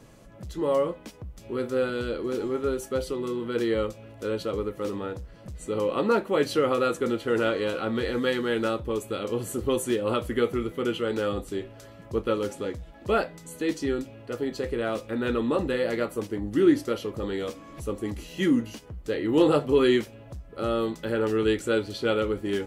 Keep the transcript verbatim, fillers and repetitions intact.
tomorrow with a with, with a special little video that I shot with a friend of mine. So I'm not quite sure how that's going to turn out yet. I may, I may or may not post that. We'll, we'll see. I'll have to go through the footage right now and see what that looks like. But stay tuned. Definitely check it out. And then on Monday, I got something really special coming up. Something huge that you will not believe. Um, and I'm really excited to share that with you.